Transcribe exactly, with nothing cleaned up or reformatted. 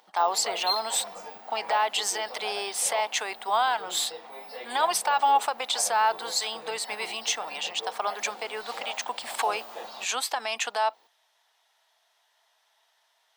Tá? Ou seja, alunos com idades entre sete e oito anos não estavam alfabetizados em dois mil e vinte e um. E a gente está falando de um período crítico que foi justamente o da